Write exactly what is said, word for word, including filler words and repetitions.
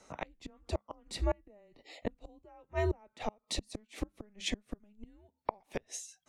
I jumped onto my bed and pulled out my laptop to search for furniture for my new office.